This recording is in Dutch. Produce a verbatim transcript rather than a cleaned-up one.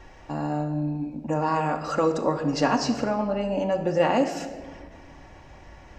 Um, er waren grote organisatieveranderingen in het bedrijf.